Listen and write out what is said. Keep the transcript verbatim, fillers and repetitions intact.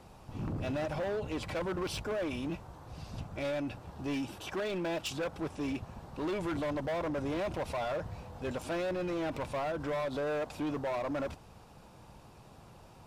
and that hole is covered with screen, and the screen matches up with the louvers on the bottom of the amplifier. There's a fan in the amplifier, draws air up through the bottom and up